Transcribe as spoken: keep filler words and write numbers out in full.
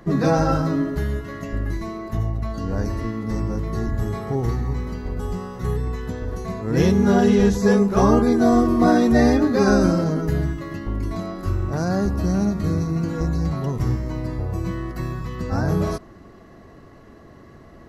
Gone like you never did before. Lena, yes, and calling on my name, girl. I can't be anymore. I'm